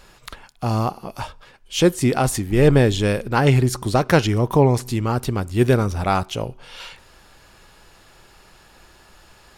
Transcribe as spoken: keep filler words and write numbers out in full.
A všetci asi vieme, že na ihrisku za každých okolností máte mať jedenásť hráčov.